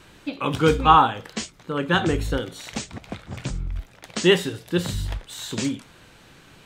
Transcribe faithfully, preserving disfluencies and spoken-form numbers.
a goodbye. So, like, that makes sense. This is, this is sweet.